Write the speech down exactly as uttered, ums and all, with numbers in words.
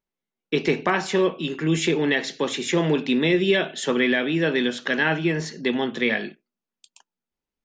Este espacio incluye una exposición multimedia sobre la vida de los Canadiens de Montreal.